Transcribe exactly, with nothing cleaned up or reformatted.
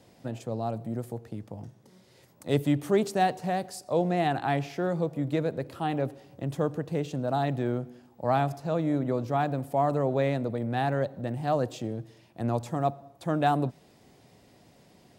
to a lot of beautiful people. If you preach that text, oh man, I sure hope you give it the kind of interpretation that I do, or I'll tell you, you'll drive them farther away and they'll be madder than hell at you, and they'll turn up, turn down the